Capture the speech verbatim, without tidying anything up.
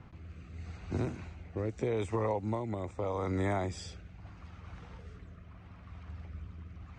Right there is where old Momo fell in the ice.